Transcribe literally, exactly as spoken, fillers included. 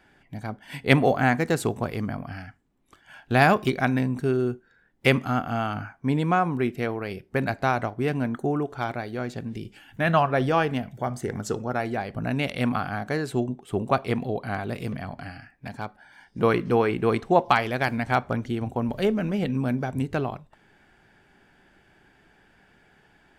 นะครับ เอ็ม โอ อาร์ ก็จะสูงกว่า เอ็ม แอล อาร์ แล้วอีกอันนึงคือ เอ็ม อาร์ อาร์ Minimum Retail Rate เป็นอัตราดอกเบี้ยเงินกู้ลูกค้ารายย่อยชั้นดีแน่นอนรายย่อยเนี่ยความเสี่ยงมันสูงกว่ารายใหญ่เพราะนั้นเนี่ย เอ็ม อาร์ อาร์ ก็จะสูงสูงกว่า เอ็ม โอ อาร์ และ เอ็ม แอล อาร์ นะครับโดยโดยโดยทั่วไปแล้วกันนะครับบางทีบางคนบอกเอ๊ะมันไม่เห็นเหมือนแบบนี้ตลอด